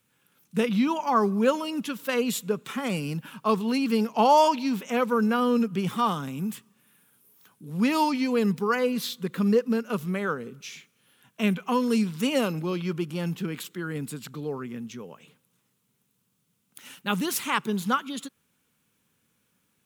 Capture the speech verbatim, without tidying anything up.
that you are willing to face the pain of leaving all you've ever known behind, will you embrace the commitment of marriage, and only then will you begin to experience its glory and joy. Now, this happens not just